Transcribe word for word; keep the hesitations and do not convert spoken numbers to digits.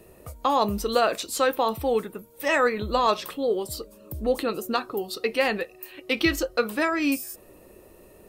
arms lurch so far forward with the very large claws walking on its knuckles. Again, it gives a very